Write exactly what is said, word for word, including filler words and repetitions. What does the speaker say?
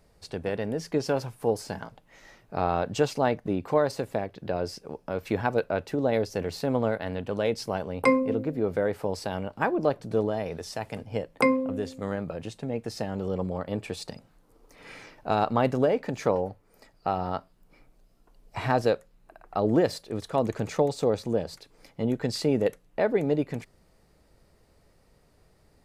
just a bit, and this gives us a full sound. Uh, just like the chorus effect does, if you have a, a two layers that are similar and they're delayed slightly, it'll give you a very full sound. And I would like to delay the second hit of this marimba just to make the sound a little more interesting. Uh, my delay control uh, has a, a list. It was called the control source list. And you can see that every MIDI control